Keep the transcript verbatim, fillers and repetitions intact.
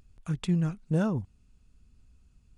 I do not know.